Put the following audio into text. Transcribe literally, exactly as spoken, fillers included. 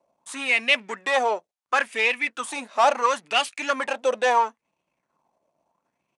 ਤੁਸੀਂ ਇੰਨੇ ਬੁੱਢੇ ਹੋ ਪਰ ਫਿਰ ਵੀ ਤੁਸੀਂ ਹਰ ਰੋਜ਼ ਦਸ ਕਿਲੋਮੀਟਰ ਤੁਰਦੇ ਹੋ।